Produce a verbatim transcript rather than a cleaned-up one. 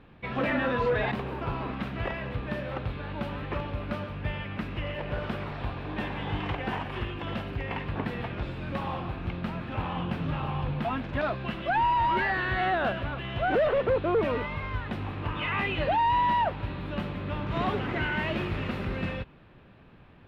Put him in this back. On, go! Woo! Yeah! Woo! Yeah! Woo! Okay!